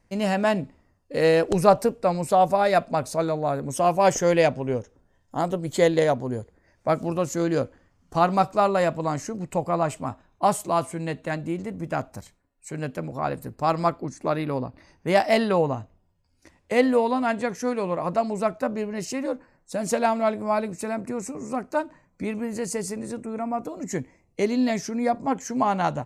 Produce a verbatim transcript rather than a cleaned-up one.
elini hemen e, uzatıp da musafaha yapmak sallallahu aleyhi ve sellem. Musafaha şöyle yapılıyor. Anladın mı? İki elle yapılıyor. Bak burada söylüyor. Parmaklarla yapılan şu, bu tokalaşma. Asla sünnetten değildir, bidattır. Sünnete muhaliftir. Parmak uçlarıyla olan veya elle olan. Elle olan ancak şöyle olur. Adam uzakta birbirine şey diyor. Sen selamünaleyküm ve aleykümselam diyorsunuz uzaktan. Birbirinize sesinizi duyuramadığın için elinle şunu yapmak şu manada.